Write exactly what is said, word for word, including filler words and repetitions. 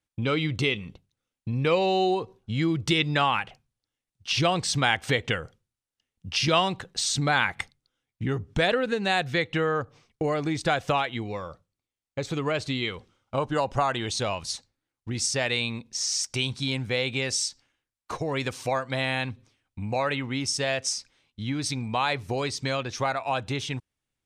No, you didn't. No, you did not. Junk smack, Victor. Junk smack. You're better than that, Victor, or at least I thought you were. As for the rest of you, I hope you're all proud of yourselves. Resetting Stinky in Vegas, Corey the Fart Man, Marty resets, using my voicemail to try to audition